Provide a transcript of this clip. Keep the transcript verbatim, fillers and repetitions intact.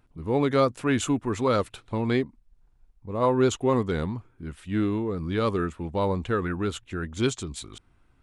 We've only got three supers left, Tony, but I'll risk one of them if you and the others will voluntarily risk your existences.